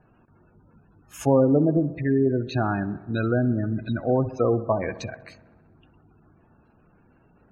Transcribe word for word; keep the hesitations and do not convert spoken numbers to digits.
For a limited period of time, Millennium and Ortho Biotech.